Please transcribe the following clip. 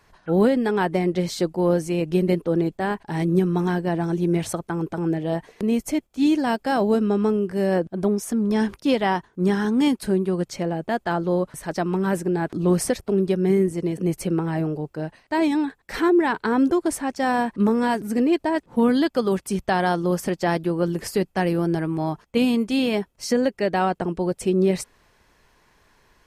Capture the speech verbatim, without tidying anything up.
Owe nanga dendre shigo ze genden toneta nyamanga garang li mersak tang tang nara ni che ti la ka owe mamang dongsim nyamkira nyange chonjo ga chela da talo saja mangazgna loser tongje menzine ne che manga yongo ka ta yang kamera amdo ka saja mangazgne ta horlik lorchi tara loser ja jo ga likswe tar yonar mo tendi shilk dawa tang po ga chenyer